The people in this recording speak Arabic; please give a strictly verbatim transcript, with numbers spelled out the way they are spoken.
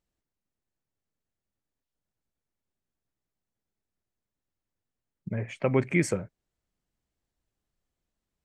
ماشي. طب والكيسة؟